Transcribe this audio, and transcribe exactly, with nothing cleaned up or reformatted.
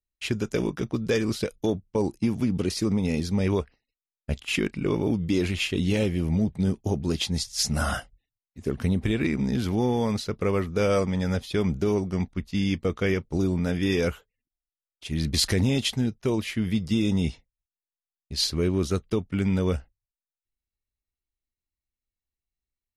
еще до того, как ударился об пол и выбросил меня из моего отчетливого убежища яви в мутную облачность сна. И только непрерывный звон сопровождал меня на всем долгом пути, пока я плыл наверх, через бесконечную толщу видений из своего затопленного